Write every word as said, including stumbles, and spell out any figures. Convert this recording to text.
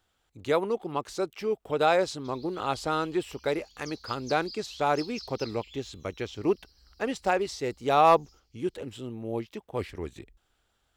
گٮ۪ونُک مقصد چھُ خۄدایَس منٛگُن آسان زِ سُہ کرِ اَمہِ خاندان کِس ساروِی کھۄتہٕ لۄکٹِس بچس رُت، أمِس تھاوِ صحت یاب یُتھ أمۍ سٕنٛز موج تہِ خۄش روزِ۔